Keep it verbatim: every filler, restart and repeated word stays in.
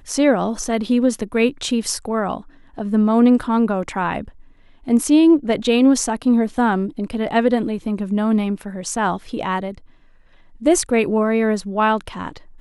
Cyril said he was the great chief squirrel of the Moaning Congo tribe, and seeing that Jane was sucking her thumb and could evidently think of no name for herself, he added, "This great warrior is Wildcat,